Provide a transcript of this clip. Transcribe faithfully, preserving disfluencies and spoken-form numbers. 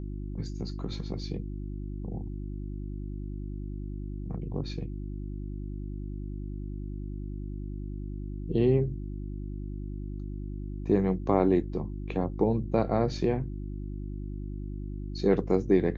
estas cosas así, como algo así. Y tiene un palito que apunta hacia ciertas direcciones.